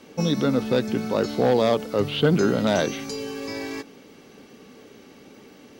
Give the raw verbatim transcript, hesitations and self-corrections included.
Only been affected by fallout of cinder and ash.